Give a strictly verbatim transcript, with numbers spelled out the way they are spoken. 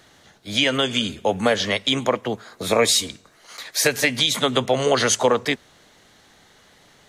Є нові обмеження імпорту з Росії. Все це дійсно допоможе скоротити